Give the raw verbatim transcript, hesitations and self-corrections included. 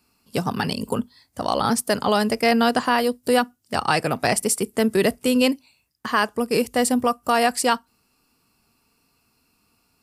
johon mä niin kuin tavallaan sitten aloin tekemään noita hääjuttuja. Ja aika nopeasti sitten pyydettiinkin Häät-blogiyhteisön blokkaajaksi. Ja